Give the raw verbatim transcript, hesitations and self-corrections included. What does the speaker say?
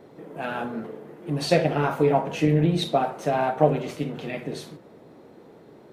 Um, in the second half we had opportunities, but uh, probably just didn't connect us.